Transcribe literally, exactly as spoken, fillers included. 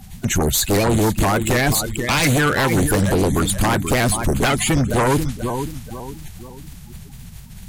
Or scale your podcast? I Hear Everything delivers podcast production, growth,